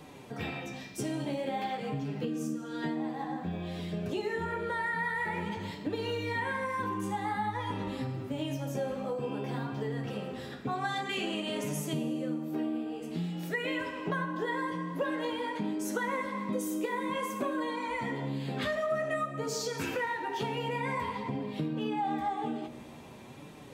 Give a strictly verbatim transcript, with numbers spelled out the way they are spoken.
Tune it out, it can be so loud. You remind me of time when things were so overcomplicated. All I need is to see your face, feel my blood running, swear the sky is falling. How do I know this shit's fabricated?